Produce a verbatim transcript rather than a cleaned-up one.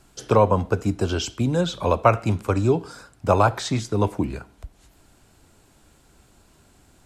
Es troben petites espines a la part inferior de l'axis de la fulla.